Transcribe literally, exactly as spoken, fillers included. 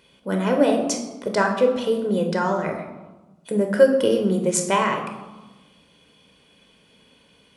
When I went, the doctor paid me a dollar, and the cook gave me this bag.